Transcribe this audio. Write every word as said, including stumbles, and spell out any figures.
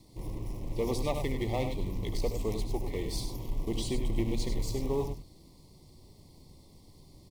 There was nothing behind him except for his bookcase, which seemed to be missing a single